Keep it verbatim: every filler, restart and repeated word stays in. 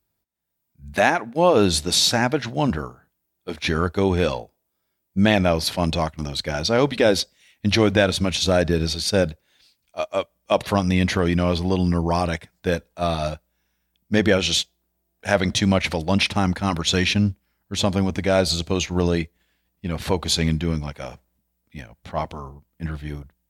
That was the Savage Wonder of Jericho Hill. Man, that was fun talking to those guys. I hope you guys enjoyed that as much as I did. As I said uh, up front in the intro, you know, I was a little neurotic that uh, maybe I was just having too much of a lunchtime conversation or something with the guys as opposed to really, you know, focusing and doing like a, you know, proper interview